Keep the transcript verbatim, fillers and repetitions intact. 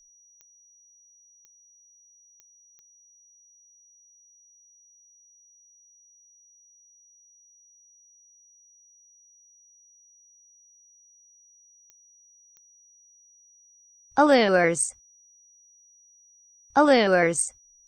Allures, allures.